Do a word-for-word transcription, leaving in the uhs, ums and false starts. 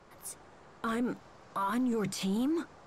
I'm on your team?